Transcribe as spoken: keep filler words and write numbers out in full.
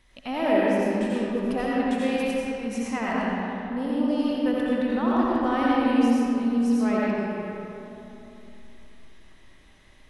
Errors in truth can be traced to his hand, namely that we do not apply meanings rightly.